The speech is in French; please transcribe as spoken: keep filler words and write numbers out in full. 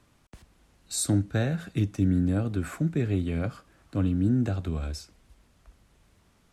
Son père était mineur de Fontpérieure dans les mines d'ardoise.